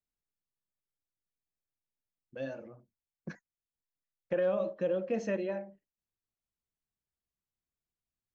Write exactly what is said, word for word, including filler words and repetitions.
Berro. Creo, creo que sería,